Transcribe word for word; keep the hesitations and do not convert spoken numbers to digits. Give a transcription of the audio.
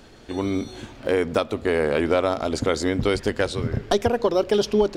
¿Algún eh, dato que ayudara al esclarecimiento de este caso? De... Hay que recordar que él estuvo